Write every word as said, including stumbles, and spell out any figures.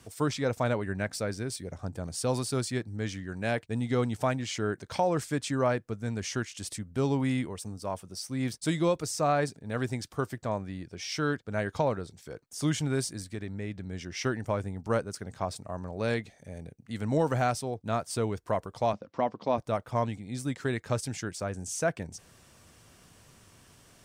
Well, first you got to find out what your neck size is. So you got to hunt down a sales associate and measure your neck. Then you go and you find your shirt. The collar fits you right, but then the shirt's just too billowy or something's off with the sleeves. So you go up a size and everything's perfect on the, the shirt, but now your collar doesn't fit. The solution to this is get a made to measure shirt. And you're probably thinking, Brett, that's going to cost an arm and a leg and even more of a hassle. Not so with Proper Cloth. At proper cloth dot com, you can easily create a custom shirt size in seconds.